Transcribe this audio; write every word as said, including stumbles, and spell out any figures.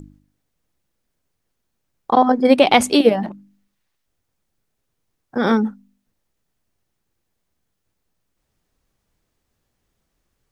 Oh, jadi kayak S I ya? Heeh.